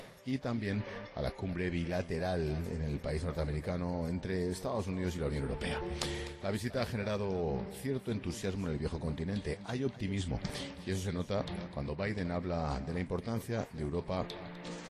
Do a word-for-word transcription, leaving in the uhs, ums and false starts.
y también a la cumbre bilateral en el país norteamericano entre Estados Unidos y la Unión Europea. La visita ha generado cierto entusiasmo en el viejo continente. Hay optimismo y eso se nota cuando Biden habla de la importancia de Europa